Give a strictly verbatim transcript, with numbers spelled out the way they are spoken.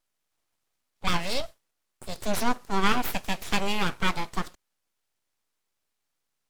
La vie, c'est toujours pour elle cette traînée à pas de tortue.